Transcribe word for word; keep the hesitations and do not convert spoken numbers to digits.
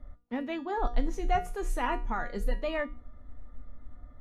And they will. And see, that's the sad part, is that they are